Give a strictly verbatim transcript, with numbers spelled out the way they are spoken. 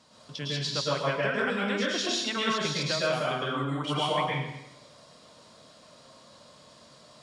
and stuff like that. There, I mean, there's just interesting stuff out there. We're swapping